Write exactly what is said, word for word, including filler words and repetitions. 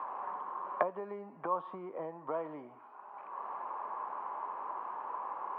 Adeline, Dossie, and Briley.